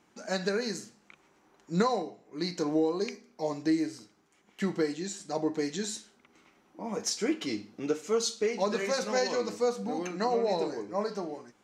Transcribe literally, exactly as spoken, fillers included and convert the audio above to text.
and there is no Little Wally on these two pages, double pages. Oh, it's tricky. On the first page, on the first page of the first book, no, no, no Wally, no Little Wally.